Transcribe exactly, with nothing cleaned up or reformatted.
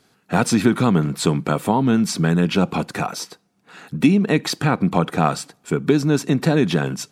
Herzlich willkommen zum Performance Manager Podcast, dem Expertenpodcast für Business Intelligence